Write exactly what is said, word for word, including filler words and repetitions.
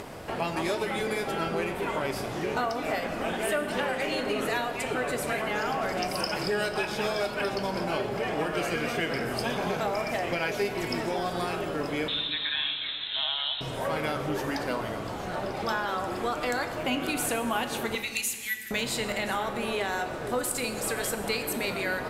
On the other unit, I'm waiting for pricing. Oh, okay. So are any of these out to purchase right now? Or here at the show, at the present moment, no. We're just the distributors. Oh, okay. But I think if you go online, you're going to be able to find out who's retailing them. Wow. Well, Eric, thank you so much for giving me some information, and I'll be uh, posting sort of some dates maybe, or